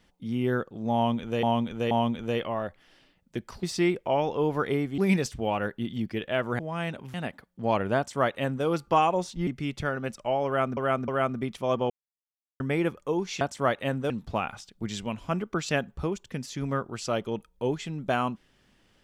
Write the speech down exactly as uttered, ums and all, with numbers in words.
year long. They long they long they are the see all over A V cleanest water you, you could ever have. Hawaiian Volcanic water. That's right. And those bottles U P tournaments all around the around the around the beach volleyball are made of ocean. That's right. And the plast, which is one hundred percent post-consumer recycled ocean-bound.